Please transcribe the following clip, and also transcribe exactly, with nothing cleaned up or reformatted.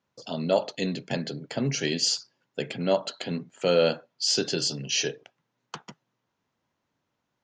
are not independent countries, they cannot confer citizenship.